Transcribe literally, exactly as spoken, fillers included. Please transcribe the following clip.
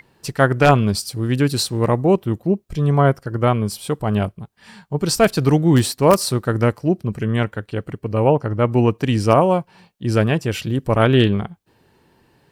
как данность. Вы ведете свою работу, и клуб принимает как данность, все понятно. Но представьте другую ситуацию, когда клуб, например, как я преподавал, когда было три зала, и занятия шли параллельно.